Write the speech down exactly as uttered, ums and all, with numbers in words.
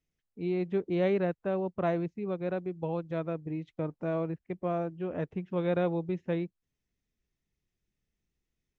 ये जो एआई रहता है वो प्राइवेसी वगैरह भी बहुत ज़्यादा ब्रीच करता है, और इसके पास जो एथिक्स वगैरह है वो भी सही